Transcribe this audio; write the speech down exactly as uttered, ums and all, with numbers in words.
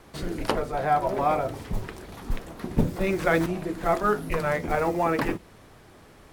because I have a lot of things I need to cover, and I, I don't want to get